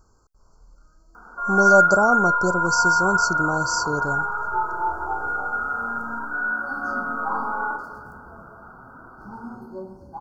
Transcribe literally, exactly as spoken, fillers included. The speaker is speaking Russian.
мылодрама первый сезон седьмая серия.